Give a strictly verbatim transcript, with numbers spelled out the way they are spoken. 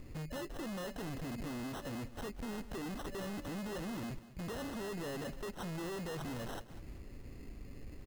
Local marketing campaigns and TikTok, Instagram, and beyond. Get hold of a fifty-year business.